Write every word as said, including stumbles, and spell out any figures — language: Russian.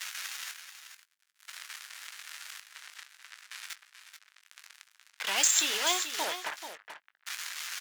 Красивое фото.